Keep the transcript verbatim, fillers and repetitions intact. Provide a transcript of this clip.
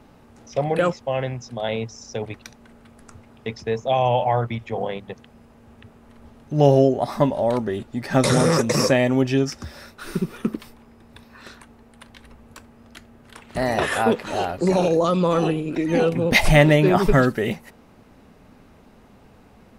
Somebody Go. spawn in some ice so we can fix this. Oh, Arby joined. Lol, I'm Arby. You guys want some sandwiches? eh, okay, okay. Lol, I'm Arby. Banning Arby.